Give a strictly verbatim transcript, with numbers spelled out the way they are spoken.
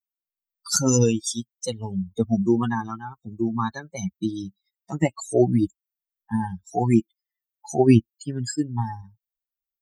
เคยคิดจะลงแต่ผมดูมานานแล้วนะผมดูมาตั้งแต่ปีตั้งแต่โควิดอ่าโควิดโควิดที่มันขึ้นมา